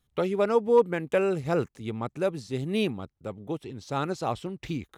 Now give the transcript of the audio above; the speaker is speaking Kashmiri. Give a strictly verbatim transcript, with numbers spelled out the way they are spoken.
تۄہہِ وَنو بہٕ مٮ۪نٹل ہٮ۪لٕتھ یہِ مطلب ذہنی مطلب گوٚژھ اِنسانَس آسُن ٹھیٖک۔